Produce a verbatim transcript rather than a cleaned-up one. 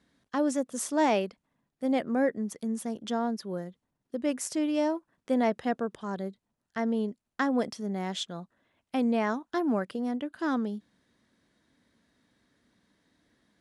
I was at the Slade, then at Merton's in Saint John's Wood, the big studio, then I pepper potted. I mean, I went to the National, and now I'm working under Kami.